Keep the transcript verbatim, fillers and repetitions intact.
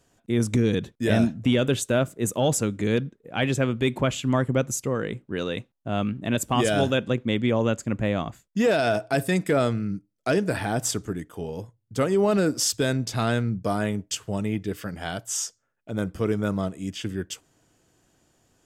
is good. Yeah. And the other stuff is also good. I just have a big question mark about the story, really. Um, and it's possible yeah. that like maybe all that's going to pay off. Yeah, I think um, I think the hats are pretty cool. Don't you want to spend time buying twenty different hats and then putting them on each of your